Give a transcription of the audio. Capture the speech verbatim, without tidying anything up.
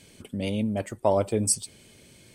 Maine Metropolitan Statistical